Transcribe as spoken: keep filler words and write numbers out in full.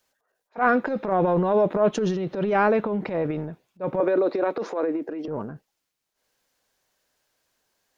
Frank prova un nuovo approccio genitoriale con Kevin, dopo averlo tirato fuori di prigione.